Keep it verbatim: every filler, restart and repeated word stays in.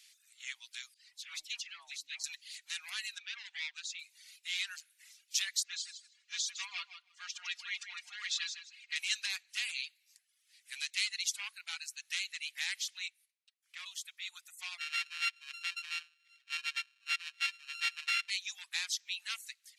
you will do. So he's teaching all these things. And then right in the middle of all this, he, he interjects this, this thought, verse twenty-three and twenty-four, he says, and in that day, and the day that he's talking about is the day that he actually goes to be with the Father. That day you will ask me nothing.